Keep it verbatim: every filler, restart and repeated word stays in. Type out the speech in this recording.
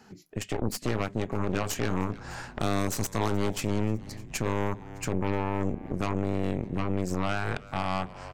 ešte uctievať niekoho ďalšieho sa stalo niečím, čo, čo bolo veľmi, veľmi zlé a